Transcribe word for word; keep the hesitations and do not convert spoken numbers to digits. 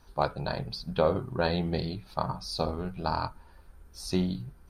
by the names do, re, mi, fa, sol, la, si,